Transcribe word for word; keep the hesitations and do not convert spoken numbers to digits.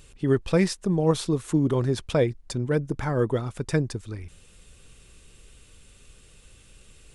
He replaced the morsel of food on his plate and read the paragraph attentively.